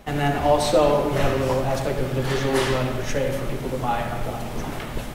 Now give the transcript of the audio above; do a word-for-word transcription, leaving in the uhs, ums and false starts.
And then also we have a little aspect of the visual we want to portray for people to buy our document.